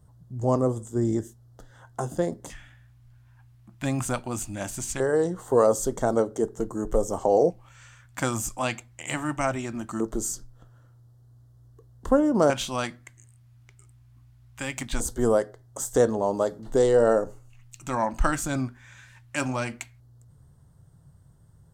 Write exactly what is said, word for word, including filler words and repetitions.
one of the, I think, things that was necessary for us to kind of get the group as a whole. Because, like, everybody in the group is pretty much, like, they could just be, like, standalone. Like, they're their own person. And, like,